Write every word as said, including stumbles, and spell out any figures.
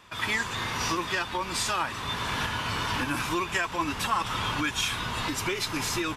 Up here, little gap on the side, and a little gap on the top, which is basically sealed